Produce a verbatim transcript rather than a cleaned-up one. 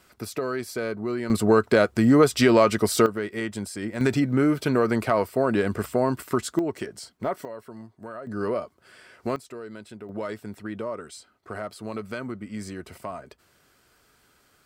The story said Williams worked at the U S Geological Survey Agency and that he'd moved to Northern California and performed for school kids, not far from where I grew up. One story mentioned a wife and three daughters. Perhaps one of them would be easier to find.